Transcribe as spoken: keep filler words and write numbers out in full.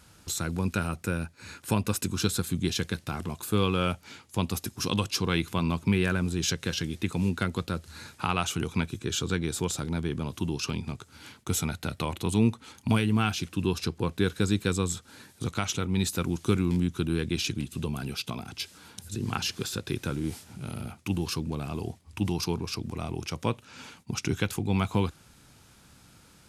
országban, tehát fantasztikus összefüggéseket tárnak föl, fantasztikus adatsoraik vannak, mély elemzésekkel segítik a munkánkat, tehát hálás vagyok nekik, és az egész ország nevében a tudósainknak köszönettel tartozunk. Ma egy másik tudós csoport érkezik, ez, az, ez a Kásler miniszter úr körül működő egészségügyi tudományos tanács. Ez egy másik összetételű tudósokból álló, tudós orvosokból álló csapat. Most őket fogom meghallgatni.